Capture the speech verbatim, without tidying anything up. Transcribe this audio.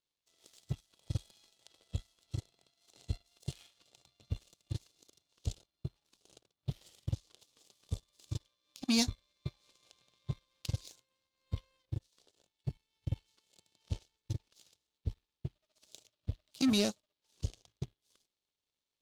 Yeah. Come here.